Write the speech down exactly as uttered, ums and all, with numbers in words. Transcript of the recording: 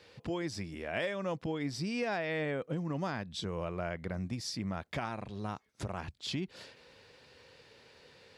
Poesia, è una poesia, è, è un omaggio alla grandissima Carla Fracci.